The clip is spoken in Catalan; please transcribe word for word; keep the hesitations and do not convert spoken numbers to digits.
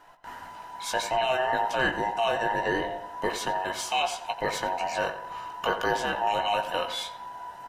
s'assolien entre un ple de Nadal per Sant Narcís o per Sant Josep, que casen blanques.